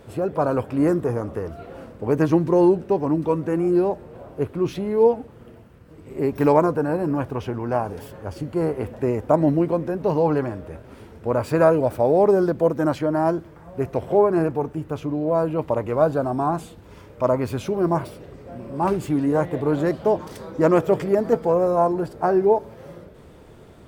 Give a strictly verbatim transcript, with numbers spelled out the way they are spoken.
especial para los clientes de Antel, porque este es un producto con un contenido exclusivo eh, que lo van a tener en nuestros celulares. Así que este, estamos muy contentos doblemente por hacer algo a favor del deporte nacional, de estos jóvenes deportistas uruguayos, para que vayan a más, para que se sume más, más visibilidad a este proyecto y a nuestros clientes poder darles algo